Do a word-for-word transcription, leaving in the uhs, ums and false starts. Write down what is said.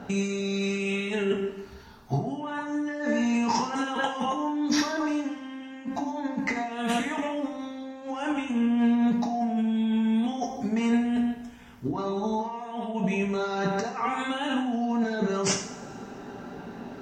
هو الذي خلقكم فمنكم كافر ومنكم مؤمن والله بما تعملون بصير.